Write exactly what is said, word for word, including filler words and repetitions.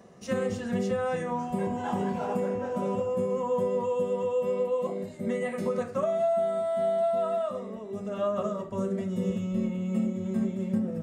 Чаще замечаю, меня как будто кто-то подменил.